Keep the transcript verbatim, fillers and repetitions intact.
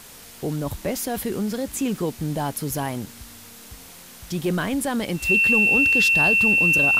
um noch besser für unsere Zielgruppen da zu sein. Die gemeinsame Entwicklung und Gestaltung unserer